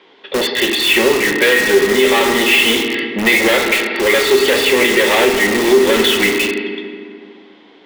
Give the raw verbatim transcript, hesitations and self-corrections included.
Conscription du père de Miramichi Neguac pour l'Association libérale du Nouveau-Brunswick.